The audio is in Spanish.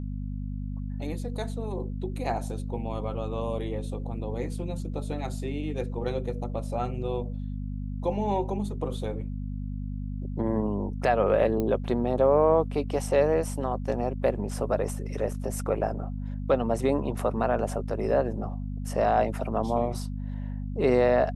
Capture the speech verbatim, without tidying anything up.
En ese caso, ¿tú qué haces como evaluador y eso? Cuando ves una situación así, descubres lo que está pasando, ¿cómo, cómo se procede? Mm, claro, el- lo primero que hay que hacer es no tener permiso para es- ir a esta escuela, ¿no? Bueno, más bien informar a las autoridades, ¿no? O sea, Sí. informamos. eh,